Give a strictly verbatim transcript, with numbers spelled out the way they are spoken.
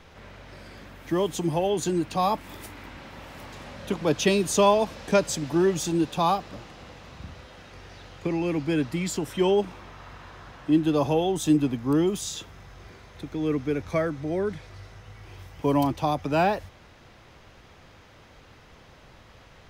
Drilled some holes in the top. Took my chainsaw, cut some grooves in the top. Put a little bit of diesel fuel into the holes, into the grooves. Took a little bit of cardboard, put on top of that.